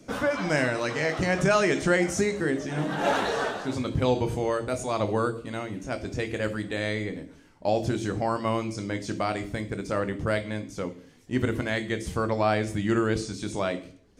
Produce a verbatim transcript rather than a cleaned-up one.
Fit in there, like, I can't tell you, trade secrets, you know? She was on the pill before. That's a lot of work, you know? You just have to take it every day, and it alters your hormones and makes your body think that it's already pregnant. So even if an egg gets fertilized, the uterus is just like,